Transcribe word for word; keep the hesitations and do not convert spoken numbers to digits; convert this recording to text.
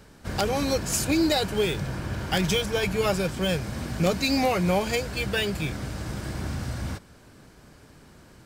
I don't look, swing that way. I just like you as a friend. Nothing more, no hanky-panky.